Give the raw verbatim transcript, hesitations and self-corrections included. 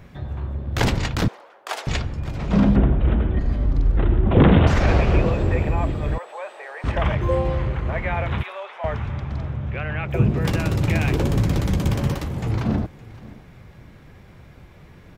Kilo's taking off from the northwest here. Incoming. I got him. Kilo's marked. Gunner, knock those birds out of the sky.